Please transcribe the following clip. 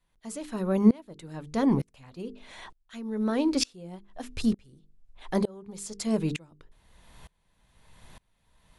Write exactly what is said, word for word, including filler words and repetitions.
As if I were never to have done with Caddy, I'm reminded here of Pee-Pee and old Mister Turveydrop.